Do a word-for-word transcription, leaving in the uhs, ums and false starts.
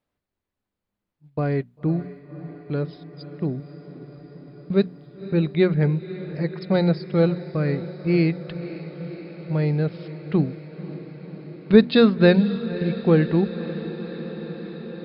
by two plus two, which will give him x minus twelve by eight minus two, which is then equal to